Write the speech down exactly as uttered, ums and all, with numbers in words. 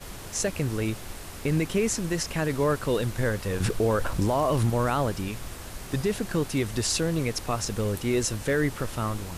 Secondly, in the case of this categorical imperative, or law of morality, the difficulty of discerning its possibility is a very profound one.